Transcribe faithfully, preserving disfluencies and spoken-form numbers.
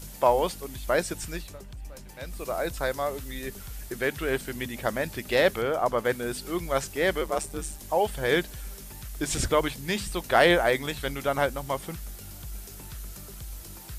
baust und ich weiß jetzt nicht, was es bei Demenz oder Alzheimer irgendwie eventuell für Medikamente gäbe, aber wenn es irgendwas gäbe, was das aufhält, ist es, glaube ich, nicht so geil eigentlich, wenn du dann halt nochmal fünf